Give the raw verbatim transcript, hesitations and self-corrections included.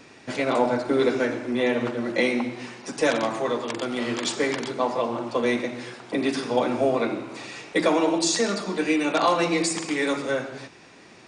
We beginnen altijd keurig bij de première met nummer één te tellen, maar voordat er een première is, spelen natuurlijk altijd al een aantal weken, in dit geval in Hoorn. Ik kan me nog ontzettend goed herinneren, de allereerste keer dat we